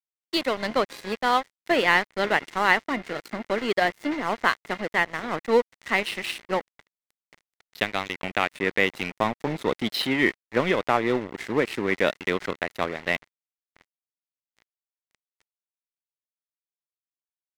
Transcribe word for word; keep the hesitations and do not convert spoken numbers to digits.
一种能够提高肺癌和卵巢癌患者存活率的新疗法将会在南澳洲开始使用。香港理工大学被警方封锁第七日，仍有大约五十位示威者留守在校园内。